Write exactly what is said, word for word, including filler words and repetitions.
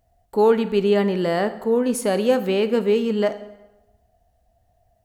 கோழி பிரியாணில கோழி சரியா வேகவே இல்ல.